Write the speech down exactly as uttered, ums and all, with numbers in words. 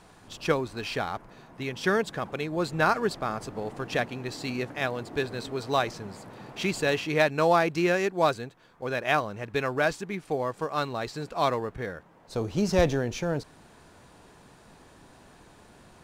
chose the shop. The insurance company was not responsible for checking to see if Allen's business was licensed. She says she had no idea it wasn't, or that Allen had been arrested before for unlicensed auto repair. So he's had your insurance.